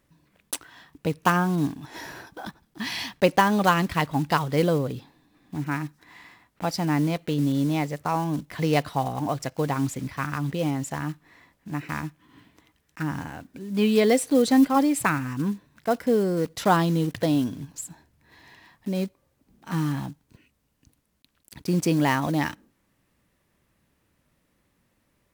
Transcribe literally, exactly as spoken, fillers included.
ไปตั้งไปตั้งร้านขายของเก่าได้เลยนะคะเพราะฉะนั้นเนี่ยปีนี้เนี่ยจะต้องเคลียร์ของออกจากโกดังสินค้าของพี่แอนซะนะคะอ่า New Year Resolution ข้อที่สามก็คือ try new things อันนี้อ่าจริงๆแล้วเนี่ย